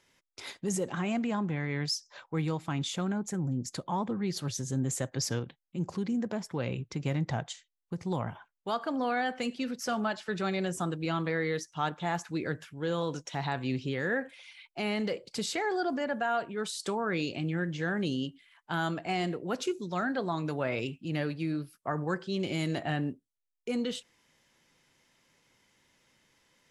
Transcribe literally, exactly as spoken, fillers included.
Visit I Am Beyond Barriers, where you'll find show notes and links to all the resources in this episode, including the best way to get in touch with Laura. Welcome, Laura. Thank you so much for joining us on the Beyond Barriers podcast. We are thrilled to have you here and to share a little bit about your story and your journey um, and what you've learned along the way. You know, you are working in an industry